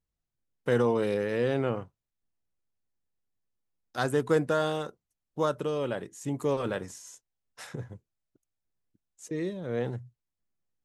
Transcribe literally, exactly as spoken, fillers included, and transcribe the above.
Pero bueno, haz de cuenta cuatro dólares, cinco dólares. Sí, bueno.